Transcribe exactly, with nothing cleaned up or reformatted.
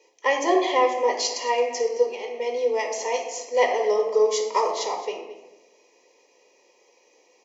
I don't have much time to look at many websites, let alone go out shopping.